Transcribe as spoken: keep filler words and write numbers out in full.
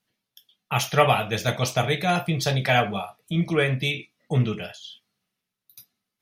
Es troba des de Costa Rica fins a Nicaragua, incloent-hi Hondures.